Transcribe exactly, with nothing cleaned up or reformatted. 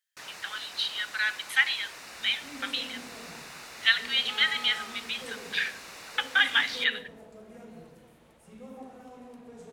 Então a gente ia pra pizzaria, né? Família. Ela que eu ia de mesa em mesa comer pizza. Imagina.